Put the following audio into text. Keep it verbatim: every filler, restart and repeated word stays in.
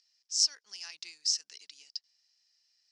"Certainly I do," said the idiot.